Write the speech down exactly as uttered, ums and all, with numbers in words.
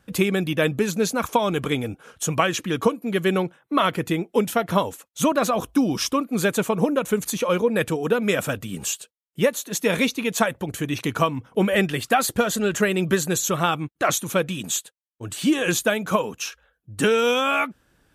Themen, die dein Business nach vorne bringen, zum Beispiel Kundengewinnung, Marketing und Verkauf, so dass auch du Stundensätze von hundertfünfzig Euro netto oder mehr verdienst. Jetzt ist der richtige Zeitpunkt für dich gekommen, um endlich das Personal Training Business zu haben, das du verdienst. Und hier ist dein Coach, Dirk